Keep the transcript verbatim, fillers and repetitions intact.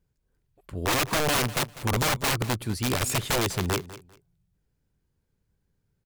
పూలకొండ అంతా పురుగుల పాకతో చూసి అసహ్యం వేసింది.